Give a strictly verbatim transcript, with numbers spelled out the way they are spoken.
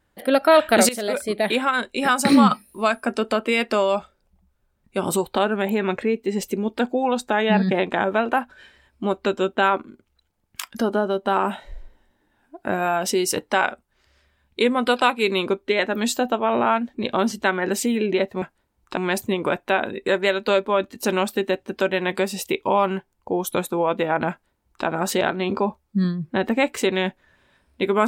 Kyllä Kalkkarokselle siis sitä. Ihan, ihan sama, vaikka tuota tietoa, johon suhtaudumme hieman kriittisesti, mutta kuulostaa järkeenkäyvältä. Mm. Mutta tota, tota, tota, ää, siis, että ilman totakin niin kuin tietämystä tavallaan, niin on sitä mieltä silti, että tämmöistä, niin kuin, että, ja vielä toi pointti, että sä nostit, että todennäköisesti on kuusitoistavuotiaana tämän asian niin kuin, hmm. näitä keksinyt. Niin kuin mä